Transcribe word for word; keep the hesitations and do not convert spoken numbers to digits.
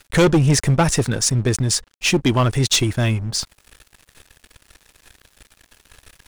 Curbing his combativeness in business should be one of his chief aims.